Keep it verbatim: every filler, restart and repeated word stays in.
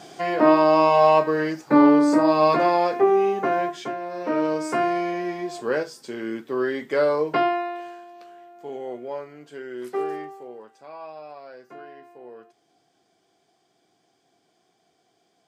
breathe Hosanna in excelsis. Rest, two, three, go. Four, one, two, three, four, tie, three, four.